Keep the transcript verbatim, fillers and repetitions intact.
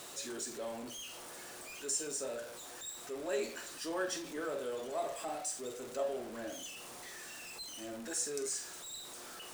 years ago. This is a, the late Georgian era. There are a lot of pots with a double rim. And this is